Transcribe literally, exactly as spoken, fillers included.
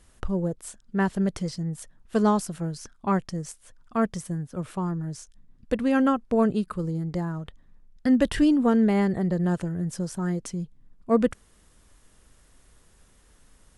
poets, mathematicians, philosophers, artists, artisans, or farmers, but we are not born equally endowed, and between one man and another in society, or between